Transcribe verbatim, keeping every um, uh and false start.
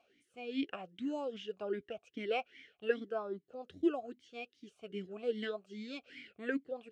Conseil à Doorge dans le Pas-de-Calais lors d'un contrôle routier qui s'est déroulé lundi. Le conducteur